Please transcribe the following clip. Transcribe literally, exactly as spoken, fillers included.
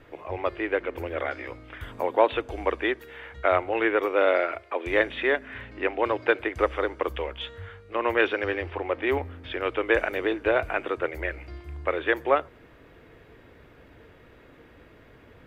al matí de Catalunya Ràdio, el qual s'ha convertit en un líder d'audiència i en un autèntic referent per tots, no només a nivell informatiu, sinó també a nivell d'entreteniment. Per exemple,